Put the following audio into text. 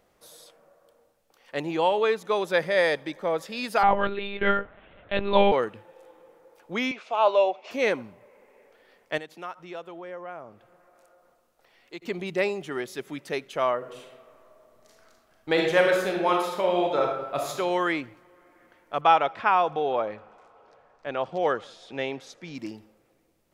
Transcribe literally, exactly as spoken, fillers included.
And he always goes ahead because he's our leader and Lord. We follow him, and it's not the other way around. It can be dangerous if we take charge. Mae Jemison once told a, a story about a cowboy and a horse named Speedy.